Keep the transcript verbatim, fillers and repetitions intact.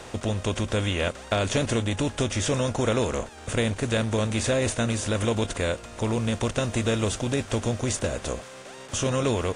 Punto tuttavia, al centro di tutto ci sono ancora loro, Frank Dembo Anguissa e Stanislav Lobotka, colonne portanti dello scudetto conquistato. Sono loro,